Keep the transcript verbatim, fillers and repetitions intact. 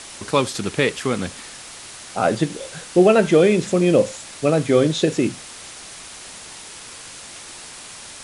were close to the pitch, weren't they? Uh, it's a, but when I joined, funny enough, when I joined City,